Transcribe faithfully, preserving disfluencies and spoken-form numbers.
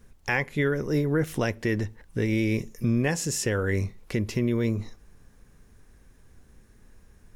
accurately reflected the necessary continuing